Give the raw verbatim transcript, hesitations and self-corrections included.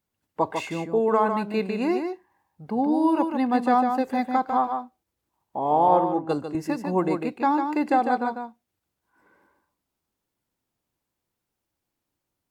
پکشیوں کو اڑانے کے لیے دور اپنے مجال سے پھینکا تھا اور وہ غلطی سے گھوڑے کی ٹانگ کے جا لگا۔